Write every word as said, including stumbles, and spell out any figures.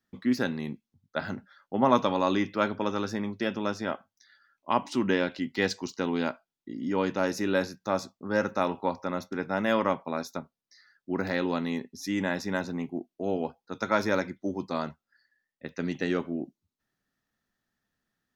kyse, niin tähän omalla tavallaan liittyy aika paljon tällaisia niin kuin tietynlaisia absurdejakin keskusteluja, joita ei silleen sitten taas vertailukohtana, jos pidetään eurooppalaista urheilua, niin siinä ei sinänsä niin kuin ole. Totta kai sielläkin puhutaan, että miten joku